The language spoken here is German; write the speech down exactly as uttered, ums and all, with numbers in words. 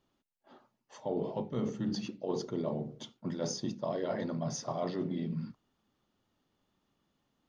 Frau Hoppe fühlt sich ausgelaugt und lässt sich daher eine Massage geben.